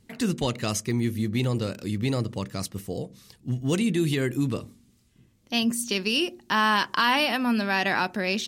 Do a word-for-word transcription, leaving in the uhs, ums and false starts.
Back to the podcast, Kim. You've you've been on the you've been on the podcast before. What do you do here at Uber? Thanks, Jivi. Uh, I am on the rider operations